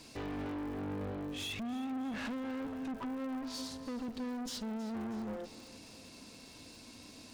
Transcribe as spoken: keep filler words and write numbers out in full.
She had the grace of a dancer.